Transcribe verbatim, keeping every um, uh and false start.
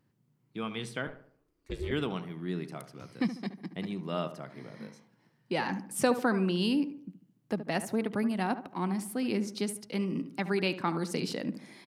You want me to start? Because you're the one who really talks about this, and you love talking about this. Yeah. So for me, the best way to bring it up, honestly, is just an everyday conversation.